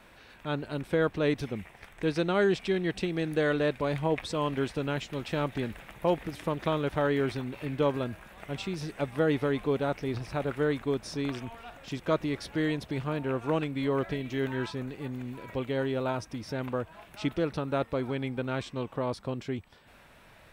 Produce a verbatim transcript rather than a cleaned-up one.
and, and fair play to them. There's an Irish junior team in there led by Hope Saunders, the national champion. Hope is from Clonliffe Harriers in, in Dublin, and she's a very, very good athlete, has had a very good season. She's got the experience behind her of running the European Juniors in, in Bulgaria last December. She built on that by winning the national cross country.